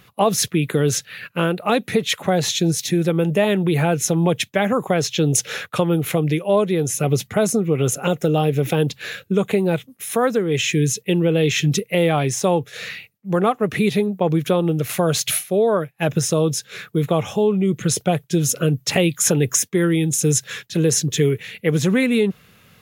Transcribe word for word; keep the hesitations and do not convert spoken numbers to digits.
of speakers, and I pitched questions to them, and then we had some much better questions coming from the audience that was present with us at the live event, looking at further issues in relation to A I. So we're not repeating what we've done in the first four episodes. We've got whole new perspectives and takes and experiences to listen to. It was a really